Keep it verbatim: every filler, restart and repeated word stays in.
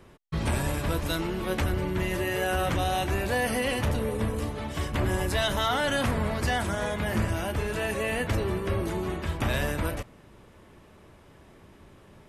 वतन वतन मेरे आबाद रहे तू, मैं जहाँ रहूँ जहाँ मैं याद रहे तू।